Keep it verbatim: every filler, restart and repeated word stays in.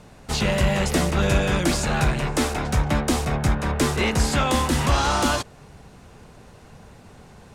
Just a blurry sight. It's so